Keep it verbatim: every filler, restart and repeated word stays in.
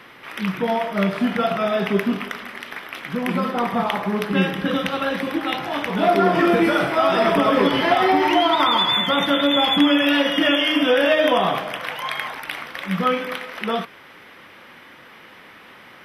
Ils font un super travail sur tout. Je vous entends pas applaudir. C'est un travail sur toute la France. On applaudit. Ça se fait partout les séries de Éloie. Ils ont